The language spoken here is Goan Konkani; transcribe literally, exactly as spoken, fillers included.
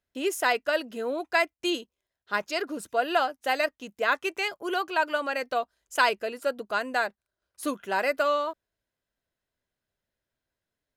ही सायकल घेवूं काय ती हाचेर घुस्पलों जाल्यार कित्याकितेंय उलोवंक लागलो मरे तो सायकलीचो दुकानदार. सुटला रे तो?